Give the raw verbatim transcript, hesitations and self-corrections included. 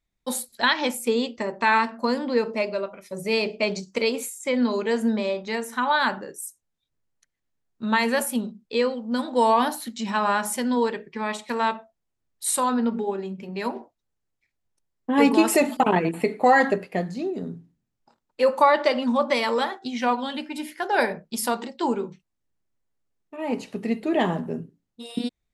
Os- A receita, tá? Quando eu pego ela para fazer, pede três cenouras médias raladas. Mas assim, eu não gosto de ralar a cenoura, porque eu acho que ela some no bolo, entendeu? Ah, Eu e o que que gosto você de. faz? Você corta picadinho? Eu corto ela em rodela e jogo no liquidificador e só trituro. Ah, é tipo triturada.